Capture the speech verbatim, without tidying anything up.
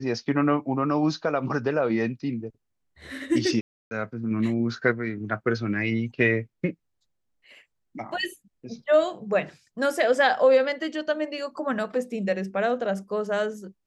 Si es que uno no, uno no busca el amor de la vida en Tinder. Y si o sea, pues uno no busca pues, una persona ahí que... No, Pues es- yo, bueno, no sé, o sea, obviamente yo también digo como no, pues Tinder es para otras cosas